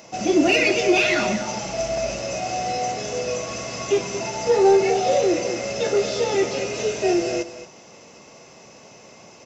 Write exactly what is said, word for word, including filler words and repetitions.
Then where is it now? It's no longer here. It was shattered to pieces.